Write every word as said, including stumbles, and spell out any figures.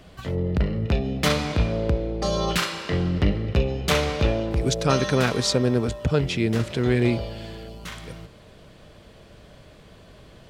It was time to come out with something that was punchy enough to really